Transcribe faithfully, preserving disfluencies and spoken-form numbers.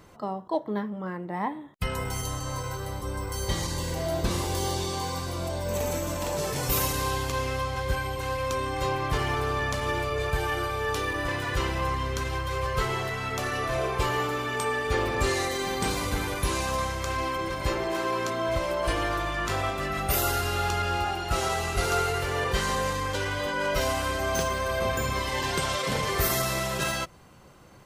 có cục nàng màn đá